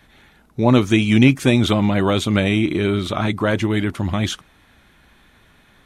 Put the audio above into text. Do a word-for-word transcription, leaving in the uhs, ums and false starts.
One of the unique things on my resume is I graduated from high school